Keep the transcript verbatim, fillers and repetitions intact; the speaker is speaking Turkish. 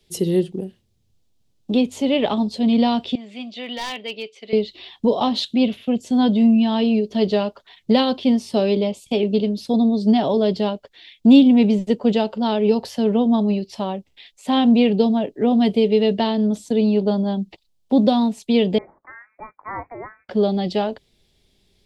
Getirir mi? Getirir, Anthony lakin zincirler de getirir. Bu aşk bir fırtına, dünyayı yutacak. Lakin söyle sevgilim, sonumuz ne olacak? Nil mi bizi kucaklar yoksa Roma mı yutar? Sen bir Roma, Roma devi ve ben Mısır'ın yılanı. Bu dans bir de kılınacak.